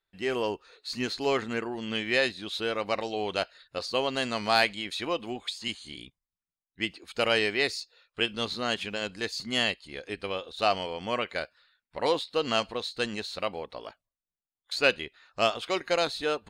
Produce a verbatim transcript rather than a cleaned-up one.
делал с несложной рунной вязью сэра Варлода, основанной на магии всего двух стихий. Ведь вторая вязь, предназначенная для снятия этого самого морока, просто-напросто не сработала. Кстати, а сколько раз я